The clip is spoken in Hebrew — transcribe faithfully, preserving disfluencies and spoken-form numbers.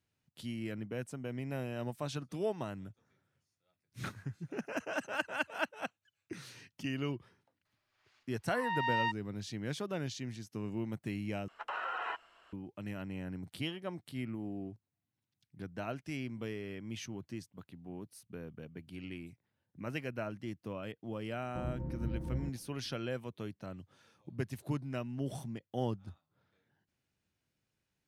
כי אני בעצם במין המופע של טרומן. כאילו, יצא לי לדבר על זה עם אנשים, יש עוד אנשים שהסתובבו עם התאייה. אני, אני, אני מכיר גם כאילו, גדלתי עם מישהו אוטיסט בקיבוץ, בגילי. מה זה גדלתי איתו? הוא היה, כזה, לפעמים ניסו לשלב אותו איתנו. הוא בתפקוד נמוך מאוד.